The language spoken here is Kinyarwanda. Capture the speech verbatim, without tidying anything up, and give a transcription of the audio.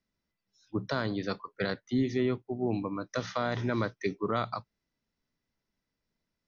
gutangiza koperative yo kubumba amatafari n'amategura